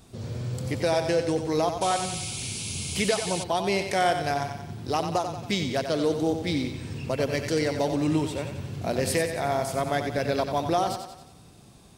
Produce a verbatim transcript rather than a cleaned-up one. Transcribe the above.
Kita ada dua puluh lapan tidak mempamerkan uh, lambang P atau logo P pada mereka yang baru lulus. Uh. Uh, lesen uh, seramai kita ada lapan belas.